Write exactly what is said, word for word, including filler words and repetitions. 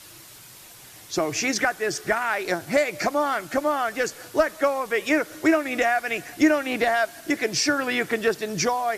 So she's got this guy, uh, hey, come on, come on, just let go of it. You, we don't need to have any, you don't need to have, you can, surely you can just enjoy